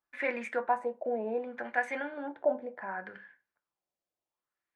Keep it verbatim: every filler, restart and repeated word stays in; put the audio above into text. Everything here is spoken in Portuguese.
feliz que eu passei com ele, então tá sendo muito complicado.